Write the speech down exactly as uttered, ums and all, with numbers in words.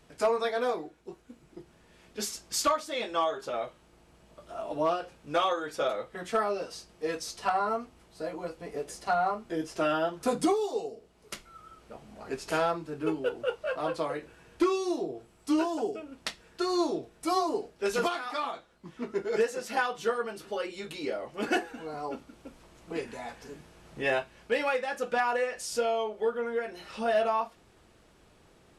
That's the only thing I know. Just start saying Naruto. Uh, what? Naruto. Here, try this. It's time. Say it with me. It's time. It's time to duel. Oh my it's time to duel. I'm sorry. Duel. Duel. Duel. Duel. This is how, this is how Germans play Yu-Gi-Oh. Well, we adapted. Yeah. But anyway, that's about it. So we're going to go ahead and head off.